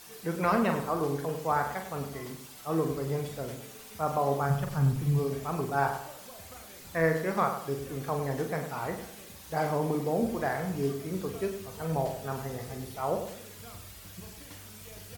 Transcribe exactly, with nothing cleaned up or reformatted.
được nói nhằm thảo luận thông qua các văn kiện thảo luận về nhân sự và bầu Ban chấp hành Trung ương khóa mười ba. Theo kế hoạch được truyền thông nhà nước đăng tải, Đại hội mười bốn của Đảng dự kiến tổ chức vào tháng một năm hai nghìn không trăm hai mươi sáu.